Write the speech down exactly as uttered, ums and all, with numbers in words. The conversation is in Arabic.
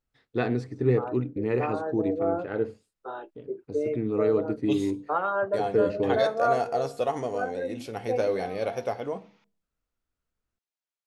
لا، ناس كتير وهي بتقول ان هي ريحه ذكوري، فانا مش عارف. يعني حسيت ان راي بص، والدتي صحيه يعني شويه. حاجات انا انا الصراحه ما ما بميلش ناحيتها قوي، يعني هي ريحتها حلوه.